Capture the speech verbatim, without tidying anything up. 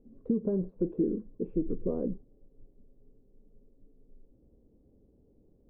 "Twopence for two," the sheep replied.